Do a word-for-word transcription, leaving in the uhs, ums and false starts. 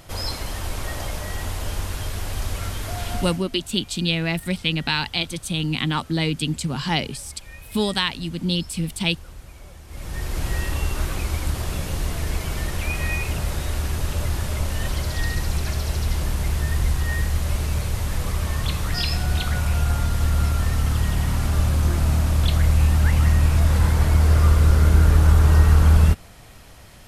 where we'll be teaching you everything about editing and uploading to a host. For that, you would need to have taken